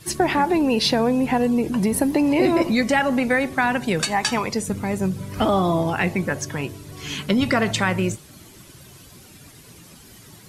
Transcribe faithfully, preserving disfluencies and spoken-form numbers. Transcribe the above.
Thanks for having me, showing me how to do something new. Your dad will be very proud of you. Yeah, I can't wait to surprise him. Oh, I think that's great. And you've got to try these.